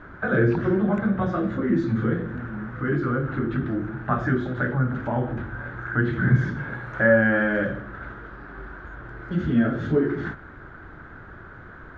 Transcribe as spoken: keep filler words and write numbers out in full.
Beleza, esse programa do rock ano passado foi isso, não foi? Foi isso, eu lembro que eu, tipo, passei o som, saí correndo pro palco. Foi tipo isso. É... Enfim, foi...